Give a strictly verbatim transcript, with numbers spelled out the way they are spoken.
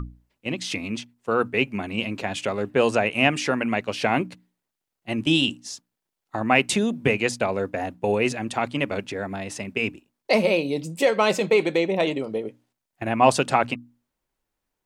in exchange for big money and cash dollar bills. I am Sherman Michael Shunk, and these are my two biggest dollar bad boys. I'm talking about Jeremiah Saint Baby. Hey, it's Jeremiah Saint Baby, baby. How you doing, baby? And I'm also talking